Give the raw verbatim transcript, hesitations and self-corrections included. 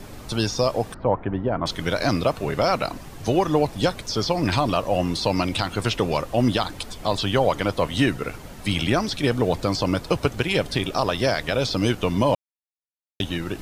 visa och saker vi gärna skulle vilja ändra på i världen. Vår låt Jaktsäsong handlar om, som man kanske förstår, om jakt, alltså jagandet av djur. William skrev låten som ett öppet brev till alla jägare som är ute och mördar djur